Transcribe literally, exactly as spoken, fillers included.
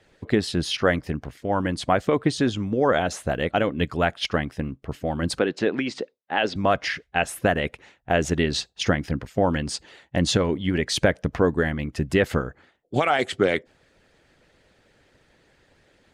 focus is strength and performance. My focus is more aesthetic. I don't neglect strength and performance, but it's at least as much aesthetic as it is strength and performance. And so you would expect the programming to differ. What I expect